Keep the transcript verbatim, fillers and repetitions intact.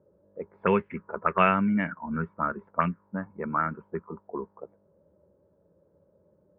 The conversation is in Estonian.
Eksootika tagaajamine on üsna riskantne ja majanduslikult kulukas.